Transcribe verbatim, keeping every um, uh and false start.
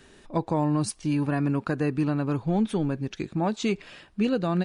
Okolnosti u vremenu kada je bila na vrhuncu umetničkih moći bile donekle